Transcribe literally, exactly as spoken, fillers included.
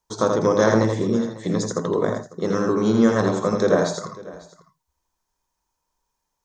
state moderne e fini finestrature in alluminio nella fronte destra.